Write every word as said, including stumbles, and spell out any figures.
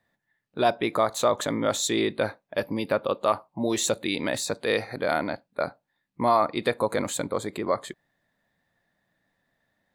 läpi katsauksen myös siitä, että mitä tota muissa tiimeissä tehdään. Että mä oon itse kokenut sen tosi kivaksi.